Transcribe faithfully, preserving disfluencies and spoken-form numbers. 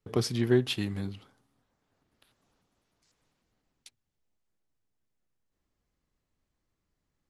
É pra se divertir mesmo.